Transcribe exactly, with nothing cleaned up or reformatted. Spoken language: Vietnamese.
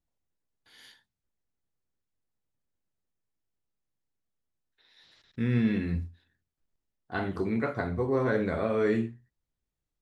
Ừm, anh cũng rất hạnh phúc với em nợ ơi.